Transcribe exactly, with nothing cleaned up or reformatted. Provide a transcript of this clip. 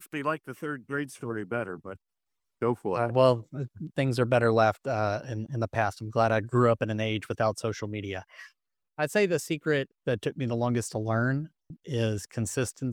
actually like the third grade story better, but go for it. Uh, well, things are better left uh, in, in the past. I'm glad I grew up in an age without social media. I'd say the secret that took me the longest to learn is consistency.